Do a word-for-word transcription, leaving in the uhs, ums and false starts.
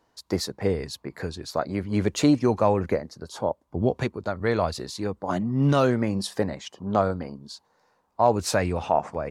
disappears, because it's like you've you've achieved your goal of getting to the top, but what people don't realize is you're by no means finished. No means. I would say you're halfway.